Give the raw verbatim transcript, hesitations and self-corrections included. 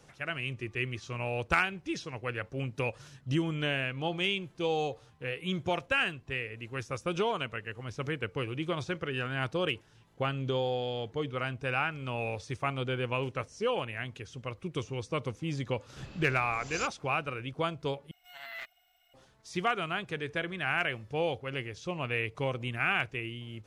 Chiaramente i temi sono tanti, sono quelli appunto di un eh, momento eh, importante di questa stagione, perché come sapete, poi lo dicono sempre gli allenatori, quando poi durante l'anno si fanno delle valutazioni anche e soprattutto sullo stato fisico della, della squadra, di quanto si vadano anche a determinare un po' quelle che sono le coordinate, i